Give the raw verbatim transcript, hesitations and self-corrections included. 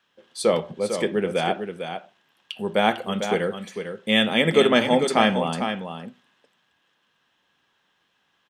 So let's so, get rid of let's that. Get rid of that. We're back We're on back Twitter. On Twitter, and I'm going to go to my home timeline. timeline.